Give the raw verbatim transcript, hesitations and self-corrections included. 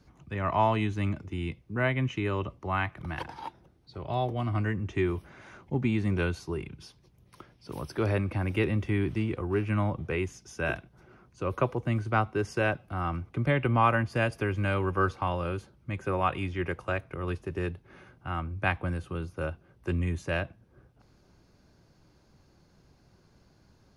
They are all using the Dragon Shield Black Matte. So all one hundred two will be using those sleeves. So let's go ahead and kind of get into the original base set. So a couple things about this set. Um, compared to modern sets, there's no reverse hollows. Makes it a lot easier to collect, or at least it did um, back when this was the, the new set.